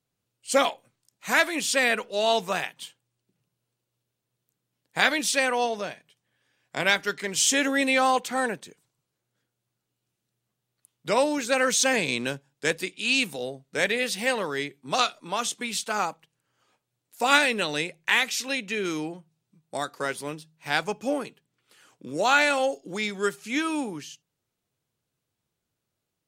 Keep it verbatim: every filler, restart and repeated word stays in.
So, having said all that, having said all that, and after considering the alternative, those that are saying that the evil that is Hillary mu- must be stopped finally actually do, Mark Kreslins, have a point. While we refuse